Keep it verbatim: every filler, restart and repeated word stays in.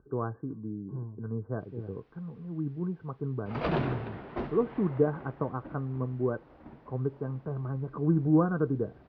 situasi di hmm. Indonesia gitu. Yeah. Kan ini wibu nih semakin banyak. Lo sudah atau akan membuat komik yang temanya kewibuan atau tidak?